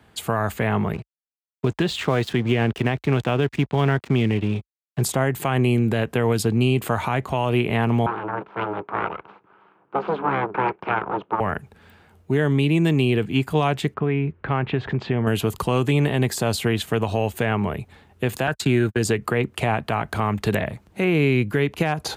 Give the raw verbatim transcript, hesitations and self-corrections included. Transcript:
for our family. With this choice, we began connecting with other people in our community and started finding that there was a need for high-quality animal and earth-friendly products. This is where Good Cat was born. We are meeting the need of ecologically conscious consumers with clothing and accessories for the whole family. If that's you, visit grape cat dot com today. Hey, Grape Cats.